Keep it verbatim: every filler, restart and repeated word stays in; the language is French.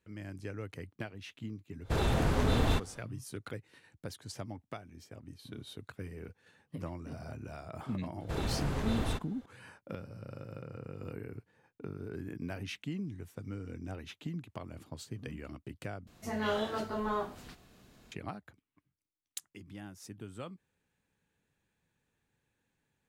Mais un dialogue avec Narychkine, qui est le service secret, parce que ça manque pas les services secrets dans la, la mmh. en Russie, Moscou. Euh, euh, Narychkine, le fameux Narychkine, qui parle un français d'ailleurs impeccable. Chirac. Eh bien, ces deux hommes